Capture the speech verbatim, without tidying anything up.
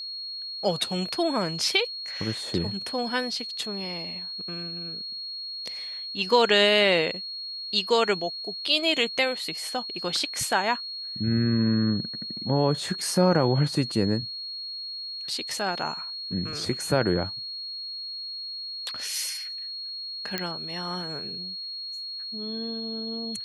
어, 정통 한식? 그렇지. 정통 한식 중에, 음, 이거를, 이거를 먹고 끼니를 때울 수 있어? 이거 식사야? 음, 뭐, 식사라고 할 수 있지, 얘는. 식사라. 음, 음, 식사류야. 그러면, 음,